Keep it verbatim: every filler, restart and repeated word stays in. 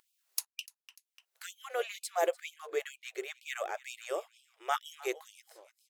Kawuono liet mar piny obedo digri piero abirio ma onge koth.